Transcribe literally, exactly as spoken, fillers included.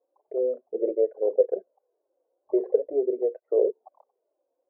K aggregate row better. Basically, T aggregate row